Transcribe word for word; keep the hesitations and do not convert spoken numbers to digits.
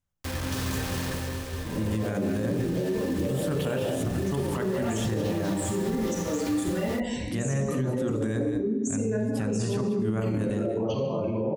İyi ben de. Bu sefer sana çok farklı bir şey diyeceğim. Gene kültürde yani kendine çok güvenmeden